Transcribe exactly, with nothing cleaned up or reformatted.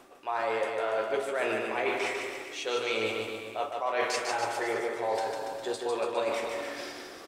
My uh, good friend Mike showed me a product, I forget what it's called, just oil and blank.